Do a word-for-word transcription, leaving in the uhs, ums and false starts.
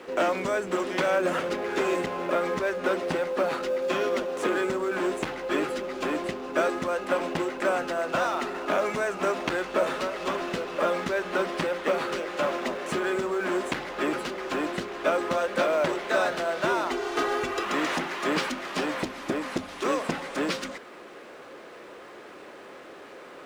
Ang ganda glala, ang ganda tsepa, sirige bulit, bit, bit, agbat ang putana na. Ang ganda pepa, ang ganda tsepa, sirige bulit, bit, bit, agbat ang putana na. Bit, bit, bit, bit, bit, bit.